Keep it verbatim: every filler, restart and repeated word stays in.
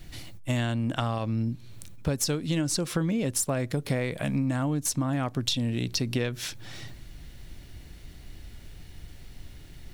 And, um, but so, you know, so for me, it's like, okay, and now it's my opportunity to give